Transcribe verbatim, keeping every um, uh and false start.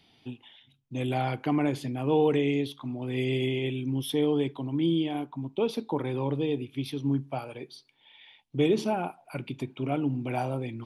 de la Cámara de Senadores, como del Museo de Economía, como todo ese corredor de edificios muy padres, ver esa arquitectura alumbrada de